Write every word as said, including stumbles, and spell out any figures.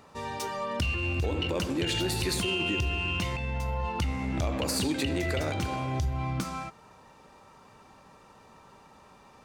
Он по внешности судит, а по сути никак.